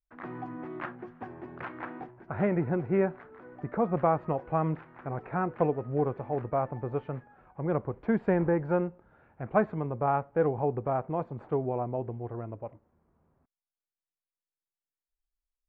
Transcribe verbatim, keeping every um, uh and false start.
A handy hint here, because the bath's not plumbed and I can't fill it with water to hold the bath in position, I'm going to put two sandbags in and place them in the bath. That'll hold the bath nice and still while I mould the mortar around the bottom.